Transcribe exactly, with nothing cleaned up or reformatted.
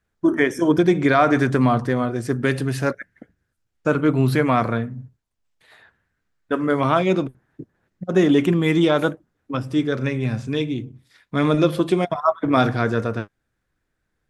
कुछ ऐसे होते थे, गिरा देते थे मारते मारते, ऐसे बेंच पे सर सर पे घूंसे मार रहे हैं। जब मैं वहां गया तो दे, लेकिन मेरी आदत मस्ती करने की, हंसने की। मैं मतलब सोचे मैं वहां पे मार खा जाता था।